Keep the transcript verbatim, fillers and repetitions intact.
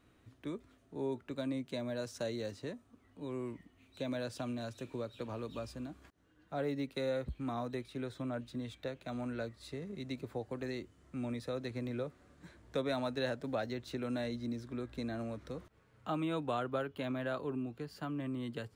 একটু ও একটুখানি ক্যামেরার সাই আছে, ওর ক্যামেরার সামনে আসতে খুব একটা ভালোবাসে না। আর এইদিকে মাও দেখছিল সোনার জিনিসটা কেমন লাগছে, এইদিকে ফকটে মনীষাও দেখে নিল। তবে আমাদের এত বাজেট ছিল না এই জিনিসগুলো কেনার মতো। আমিও বারবার ক্যামেরা ওর মুখের সামনে নিয়ে যাচ্ছি।